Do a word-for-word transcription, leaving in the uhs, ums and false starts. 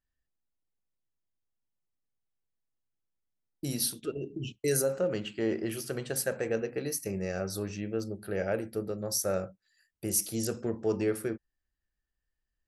Isso, tu- exatamente, que é justamente essa é a pegada que eles têm, né? As ogivas nucleares e toda a nossa pesquisa por poder foi